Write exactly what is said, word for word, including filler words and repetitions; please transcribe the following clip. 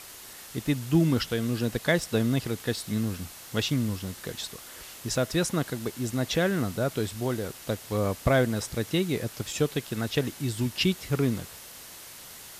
И ты думаешь, что им нужно это качество, а им нахер это качество не нужно. Вообще не нужно это качество. И, соответственно, как бы изначально, да, то есть более так правильная стратегия, это все-таки вначале изучить рынок.